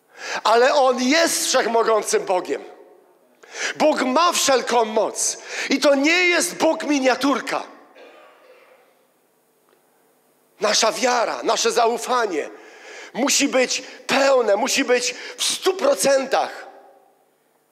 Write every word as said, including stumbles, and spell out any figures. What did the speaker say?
Ale On jest wszechmogącym Bogiem. Bóg ma wszelką moc. I to nie jest Bóg miniaturka. Nasza wiara, nasze zaufanie musi być pełne, musi być w stu procentach